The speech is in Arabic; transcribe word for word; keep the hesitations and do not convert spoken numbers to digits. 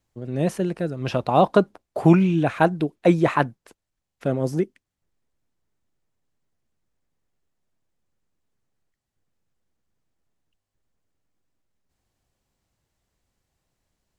والناس اللي كذا مش هتعاقب كل حد واي حد. فاهم قصدي؟